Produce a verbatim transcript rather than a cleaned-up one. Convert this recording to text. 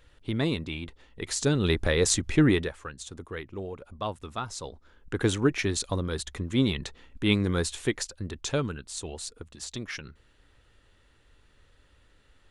He may indeed externally pay a superior deference to the great lord above the vassal, because riches are the most convenient, being the most fixed and determinate source of distinction.